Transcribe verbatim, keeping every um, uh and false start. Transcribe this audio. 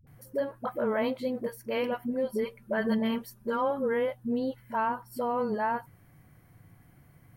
system of arranging the scale of music by the names do, re, mi, fa, sol, la.